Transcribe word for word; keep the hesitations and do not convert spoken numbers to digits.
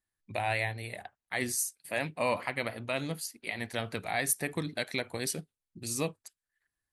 بقى يعني عايز فاهم اه حاجة بحبها لنفسي. يعني انت لما تبقى عايز تاكل أكلة كويسة بالظبط،